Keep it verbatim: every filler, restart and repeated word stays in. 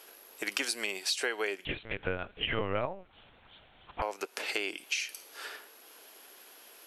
it gives me straight away, it gives me the U R L of the page.